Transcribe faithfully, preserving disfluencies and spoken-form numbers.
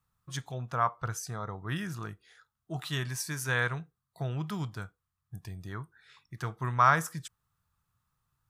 de contar para a senhora Weasley o que eles fizeram com o Duda, entendeu? Então, por mais que